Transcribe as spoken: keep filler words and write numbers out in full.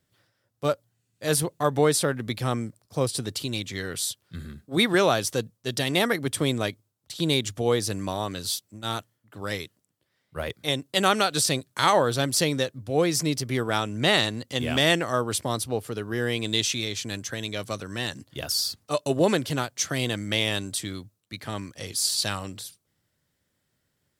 But as our boys started to become close to the teenage years, mm-hmm. we realized that the dynamic between like teenage boys and mom is not great. Right. And and I'm not just saying ours. I'm saying that boys need to be around men, and yeah. men are responsible for the rearing, initiation, and training of other men. Yes. A, a woman cannot train a man to become a sound